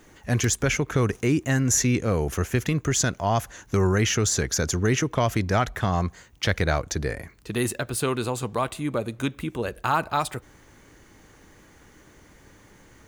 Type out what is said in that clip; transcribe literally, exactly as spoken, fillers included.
Enter special code A N C O for fifteen percent off the Ratio six. That's ratio coffee dot com. Check it out today. Today's episode is also brought to you by the good people at Ad Astra.